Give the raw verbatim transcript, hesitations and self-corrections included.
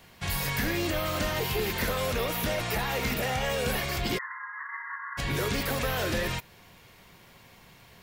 飲み込まれ